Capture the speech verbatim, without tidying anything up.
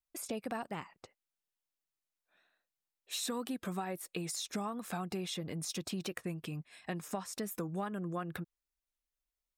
mistake about that. Shogi provides a strong foundation in strategic thinking and fosters the one-on-one communication